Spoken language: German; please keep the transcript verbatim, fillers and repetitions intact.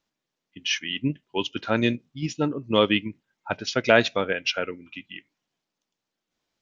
In Schweden, Großbritannien, Island und Norwegen hat es vergleichbare Entscheidungen gegeben.